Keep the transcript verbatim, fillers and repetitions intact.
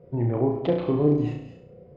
numéro quatre-vingt-dix.